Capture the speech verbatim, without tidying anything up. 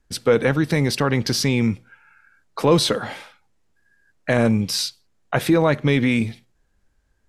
but everything is starting to seem closer. And I feel like maybe